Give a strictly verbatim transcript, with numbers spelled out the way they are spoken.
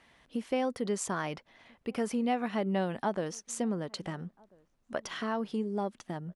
He failed to decide because he never had known others similar to them. But how he loved them.